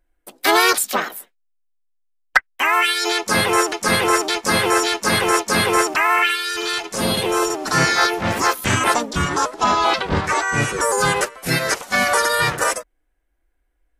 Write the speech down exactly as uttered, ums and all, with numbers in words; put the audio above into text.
Extras.